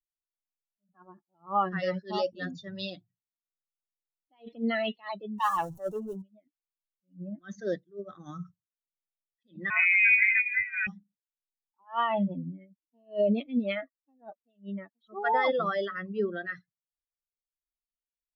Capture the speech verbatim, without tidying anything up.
นะคะว่าอ๋อใครคือเล็กลักษมีใจเป็นนายกายเป็นบ่าวเคยได้ยินไหมเนี่ยมาเสิร์ชรูปอ๋อเห็นหน้าใช่เห็นเออเนี่ยอันเนี้ยถ้าแบบเพลงนี้นะเขาก็ได้ร้อยล้านวิวแล้วนะ